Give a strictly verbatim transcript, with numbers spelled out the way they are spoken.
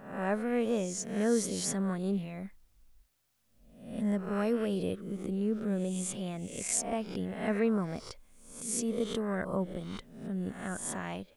Whoever it is knows there's someone in here. And the boy waited with the new broom in his hand, expecting every moment to see the door opened from the outside.